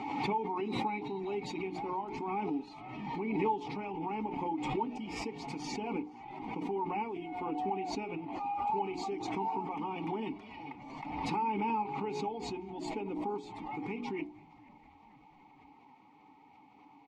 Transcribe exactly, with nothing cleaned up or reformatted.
October in Franklin Lakes against their arch rivals. Queen Hills trailed Ramapo twenty-six to seven before rallying for a twenty-seven twenty-six come from behind win. Timeout. Chris Olson will spend the first, the Patriot